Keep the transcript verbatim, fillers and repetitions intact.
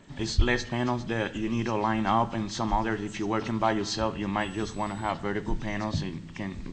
It's less panels that you need to line up, and some others, if you're working by yourself, you might just want to have vertical panels and can